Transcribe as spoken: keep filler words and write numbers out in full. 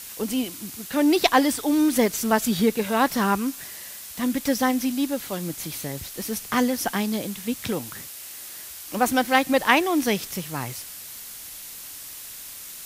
und Sie können nicht alles umsetzen, was Sie hier gehört haben, dann bitte seien Sie liebevoll mit sich selbst. Es ist alles eine Entwicklung. Und was man vielleicht mit einundsechzig weiß,